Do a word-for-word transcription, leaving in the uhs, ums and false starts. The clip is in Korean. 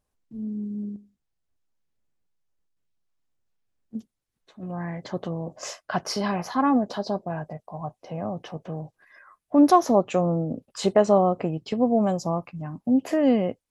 음, 정말 저도 같이 할 사람을 찾아봐야 될 것 같아요. 저도 혼자서 좀 집에서 이렇게 유튜브 보면서 그냥 움트거리는